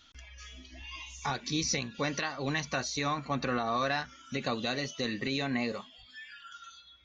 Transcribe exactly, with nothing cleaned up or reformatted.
Aquí se encuentra una estación controladora de caudales del río Negro.